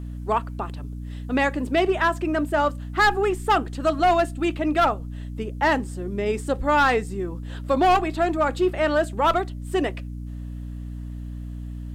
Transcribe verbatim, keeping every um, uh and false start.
Rock bottom. Americans may be asking themselves, have we sunk to the lowest we can go? The answer may surprise you. For more, we turn to our chief analyst, Robert Sinek.